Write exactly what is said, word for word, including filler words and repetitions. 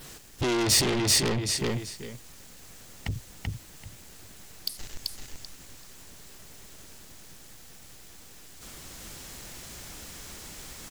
Sí, sí, sí, sí, sí.